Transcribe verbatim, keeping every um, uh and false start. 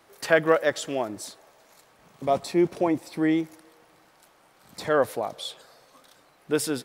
Tegra X ones, about two point three teraflops. This is